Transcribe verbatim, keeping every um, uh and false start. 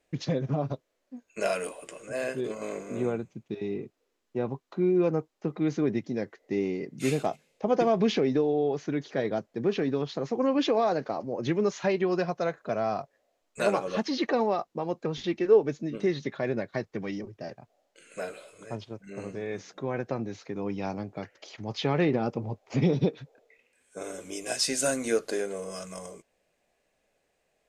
みたいな、なるほどね。で言われうん。てて、いや、僕は納得すごいできなくて、で、なんか、たまたま部署移動する機会があって、部署移動したら、そこの部署は、なんかもう自分の裁量で働くから、なんかまあ、なるほど。はちじかんは守ってほしいけど、別にうん。定時で帰れないら帰ってもいいよ、みたいななるほどね。感じだったので、救われたんですけど、いや、なんか気持ち悪いなと思って。うん。うん。みなし残業というのは、あの、